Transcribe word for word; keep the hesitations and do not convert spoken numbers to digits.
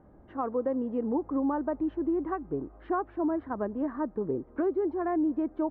সর্বদা নিজের মুখ রুমাল বা টিস্যু দিয়ে ঢাকবেন। সব সময় সাবান দিয়ে হাত ধোবেন। প্রয়োজন ছাড়া নিজের চোখ